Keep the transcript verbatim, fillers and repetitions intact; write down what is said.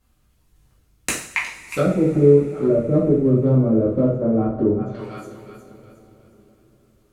Seƒoƒo le seƒoƒo ze me le sese la to.